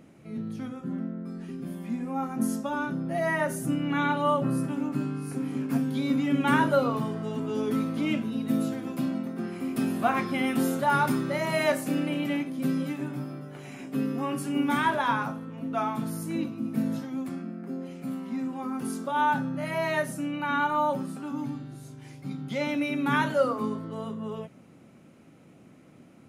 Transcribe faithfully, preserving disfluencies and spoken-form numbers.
True. If you want spotless and I always lose, I give you my love, lover, you give me the truth. If I can't stop this, neither can you. And once in my life, I'm gonna see the truth. If you want spotless and I always lose, you gave me my love, lover.